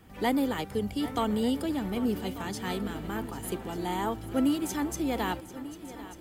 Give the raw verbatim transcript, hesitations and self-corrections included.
และในหลายพื้นที่ตอนนี้ก็ยังไม่มีไฟฟ้าใช้มามากกว่าสิบวันแล้ววันนี้ดิฉันชยดา